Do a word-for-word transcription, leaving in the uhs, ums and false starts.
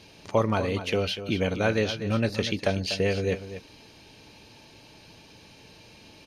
forma de hechos y verdades no necesitan ser de